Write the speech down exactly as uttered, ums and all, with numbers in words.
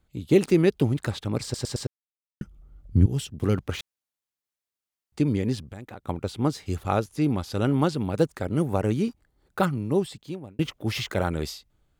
ییٚلہ تہ مےٚ تہنٛدۍ کسٹمر سٔروس مےٚ اوس بلڈ پریشر تہ میٲنس بینک اکاونٹس منٛز حفاظتی مسلن منٛز مدد کرنہٕ ورٲے کانٛہہ نوٚو سکیم وننٕچ کوشش کران ٲسۍ۔